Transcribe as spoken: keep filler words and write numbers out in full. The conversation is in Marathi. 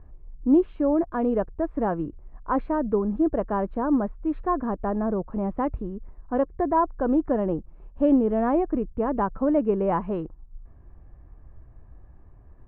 निःशोण आणि रक्तस्रावी अशा दोन्ही प्रकारच्या मस्तिष्काघातांना रोखण्यासाठी रक्तदाब कमी करणे हे निर्णायकरीत्या दाखवले गेले आहे.